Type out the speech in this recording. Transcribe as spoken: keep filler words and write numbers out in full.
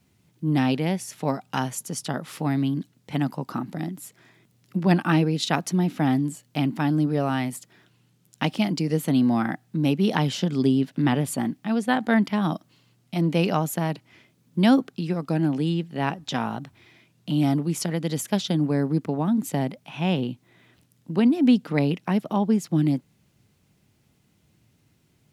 nidus for us to start forming Pinnacle Conference. When I reached out to my friends and finally realized I can't do this anymore, maybe I should leave medicine. I was that burnt out. And they all said, nope, you're going to leave that job. And we started the discussion where Rupa Wong said, hey, wouldn't it be great? I've always wanted